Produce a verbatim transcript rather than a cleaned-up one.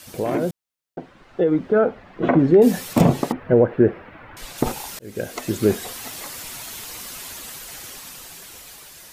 pliers. There we go, she's in, and watch this. There we go, she's loose.